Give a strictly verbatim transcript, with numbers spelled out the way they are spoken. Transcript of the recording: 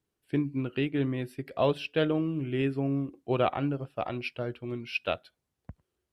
Finden regelmäßig Ausstellungen, Lesungen oder andere Veranstaltungen statt.